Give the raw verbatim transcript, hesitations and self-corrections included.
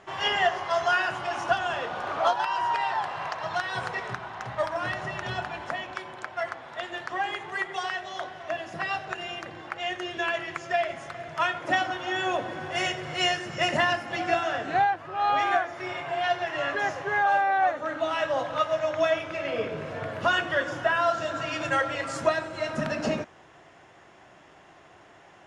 It's Alaska's time. Alaska, Alaska are rising up and taking part in the great revival that is happening in the United States. I'm telling you, it is. It has begun. Yes, Lord. We are seeing evidence of, of revival, of an awakening. Hundreds, thousands even are being swept into the kingdom.